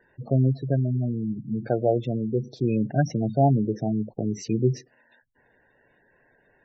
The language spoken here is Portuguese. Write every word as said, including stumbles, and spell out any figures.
Conheço também um, um casal de amigas que, assim, não são amigas, são conhecidas,